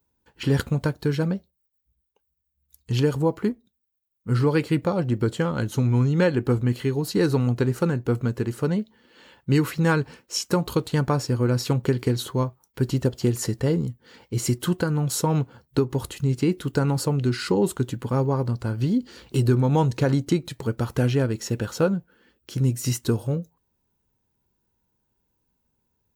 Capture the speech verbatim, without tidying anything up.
Je les recontacte jamais. Je les revois plus. Je leur écris pas, je dis, bah tiens, elles ont mon email, elles peuvent m'écrire aussi, elles ont mon téléphone, elles peuvent me téléphoner. Mais au final, si tu n'entretiens pas ces relations, quelles qu'elles soient, petit à petit elles s'éteignent, et c'est tout un ensemble d'opportunités, tout un ensemble de choses que tu pourrais avoir dans ta vie, et de moments de qualité que tu pourrais partager avec ces personnes, qui n'existeront